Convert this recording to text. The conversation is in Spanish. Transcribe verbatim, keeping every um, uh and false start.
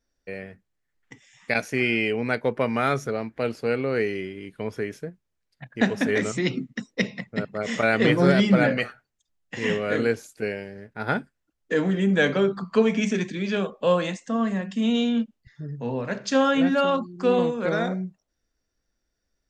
Eh, casi una copa más se van para el suelo y, ¿cómo se dice? Y pues sí, ¿no? Sí, Para, para- para mí, es eso- muy para linda. mí, igual, este, ajá. Es muy linda. ¿Cómo, cómo es que dice el estribillo? Hoy estoy aquí, borracho y Gacho loco, ¿verdad? loco.